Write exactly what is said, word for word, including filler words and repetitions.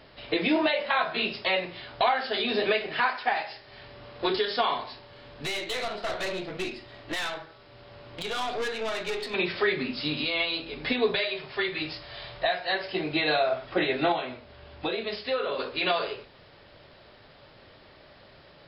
If you make hot beats and artists are using making hot tracks with your songs, then they're gonna start begging for beats. Now, you don't really want to give too many free beats. You, you, people begging for free beats, that that can get uh pretty annoying. But even still, though, you know.